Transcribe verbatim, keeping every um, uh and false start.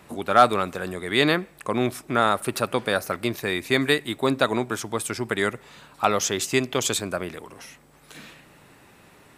ejecutará durante el año que viene, con un, una fecha tope hasta el quince de diciembre y cuenta con un presupuesto superior a los seiscientos sesenta mil euros.